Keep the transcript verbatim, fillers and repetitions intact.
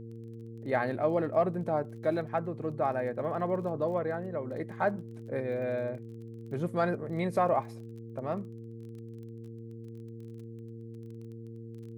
يعني الاول الارض انت هتكلم حد وترد عليا، تمام. انا برضه هدور يعني لو لقيت حد آه نشوف مين سعره احسن، تمام.